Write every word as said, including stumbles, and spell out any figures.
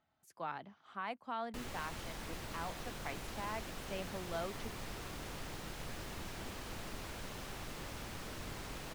Squad, high quality fashion without the price tag. Say hello to